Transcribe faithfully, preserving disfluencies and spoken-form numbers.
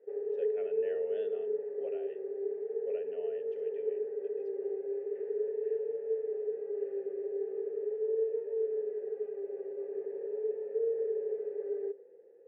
to kind of narrow in on what I what I know I enjoy doing at this point.